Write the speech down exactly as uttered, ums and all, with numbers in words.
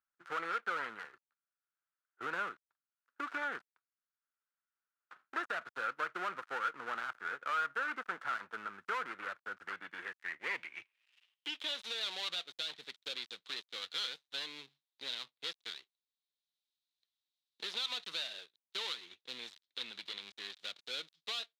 twenty-eight billion years. Who knows? Who cares? This episode, like the one before it and the one after it, are a very different kind than the majority of the episodes of A B B History will be. Because they are more about the scientific studies of prehistoric Earth than, you know, history. There's not much of a story in these in the beginning series of episodes, but